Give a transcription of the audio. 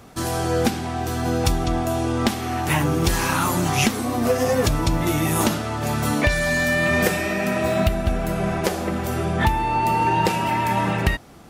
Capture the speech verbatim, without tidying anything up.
And now you will kneel.